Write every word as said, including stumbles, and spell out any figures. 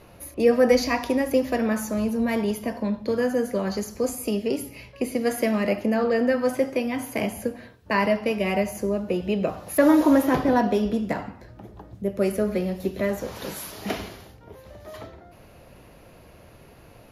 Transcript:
E eu vou deixar aqui nas informações uma lista com todas as lojas possíveis que, se você mora aqui na Holanda, você tem acesso para pegar a sua Baby Box. Então vamos começar pela Baby Dump. Depois eu venho aqui para as outras.